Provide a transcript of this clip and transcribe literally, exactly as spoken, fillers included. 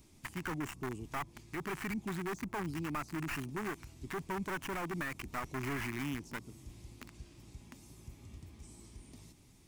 fica gostoso, tá? Eu prefiro inclusive esse pãozinho macio do cheeseburger do que o pão tradicional do Mac, tá? Com gergelim, etcétera.